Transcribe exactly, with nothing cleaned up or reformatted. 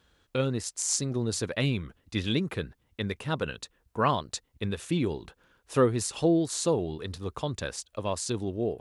Earnest's singleness of aim did Lincoln, in the cabinet, Grant, in the field, throw his whole soul into the contest of our Civil War.